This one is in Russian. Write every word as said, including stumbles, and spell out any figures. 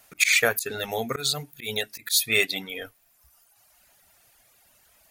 тщательным образом приняты к сведению.